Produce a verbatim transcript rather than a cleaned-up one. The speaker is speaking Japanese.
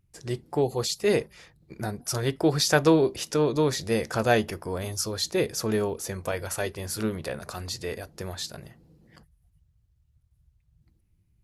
立候補して、なんその立候補したど人同士で課題曲を演奏して、それを先輩が採点するみたいな感じでやってましたね。